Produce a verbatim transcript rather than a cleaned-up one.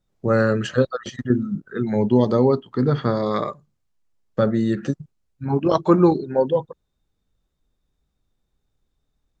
ومش هيقدر يشيل ال- الموضوع دوت وكده ف... فبيبتدي الموضوع كله الموضوع كله